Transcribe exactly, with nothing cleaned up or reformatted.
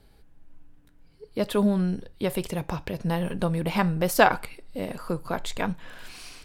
Jag tror hon, jag fick det där pappret när de gjorde hembesök, eh, sjuksköterskan.